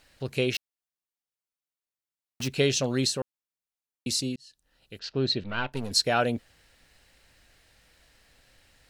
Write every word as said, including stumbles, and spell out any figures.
application, educational resources, exclusive mapping and scouting,